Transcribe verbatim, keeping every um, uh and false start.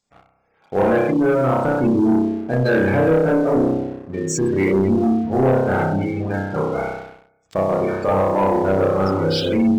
ولكننا نعتقد أن الهدف الأول من سفر أيوب هو تعليمنا التوبة. فقد اختار الله هذا الرجل الشريف